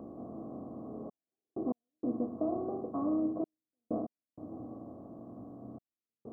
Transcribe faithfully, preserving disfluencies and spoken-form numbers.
is a famous Anglican